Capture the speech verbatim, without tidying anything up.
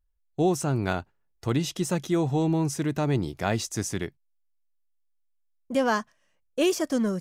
王さんが取引先を訪問するために外出する。では、A 社との打